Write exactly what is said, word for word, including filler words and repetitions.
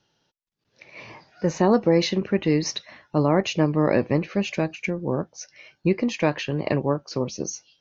The celebration produced a large number of infrastructure works, new construction and work sources.